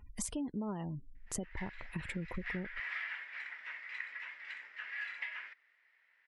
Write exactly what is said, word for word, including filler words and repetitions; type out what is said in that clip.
"A scant mile," said Puck after a quick look.